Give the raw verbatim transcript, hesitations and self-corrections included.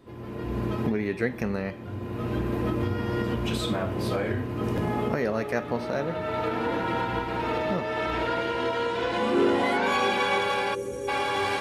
What are you drinking there? Just some apple cider. Oh, you like apple cider? Oh.